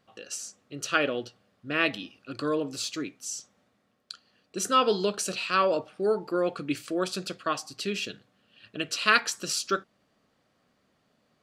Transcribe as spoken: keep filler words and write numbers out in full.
this, entitled Maggie, a Girl of the Streets. This novel looks at how a poor girl could be forced into prostitution and attacks the strict